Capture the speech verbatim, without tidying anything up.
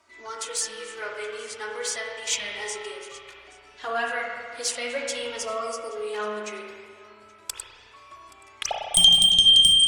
once received Robinho's number seventy shirt as a gift. However, his favorite team has always been Real Madrid.